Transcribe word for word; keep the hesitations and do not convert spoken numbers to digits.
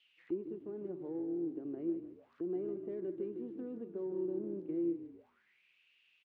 Jesus, when you hold the mace, the mail tear the teachers through the golden gate.